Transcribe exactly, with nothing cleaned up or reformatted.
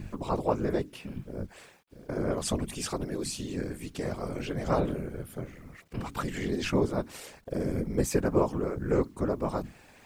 bras droit de l'évêque. Euh, alors sans doute qu'il sera nommé aussi euh, vicaire euh, général, euh, enfin je ne peux pas préjuger des choses, hein, euh, mais c'est d'abord le, le collaborateur.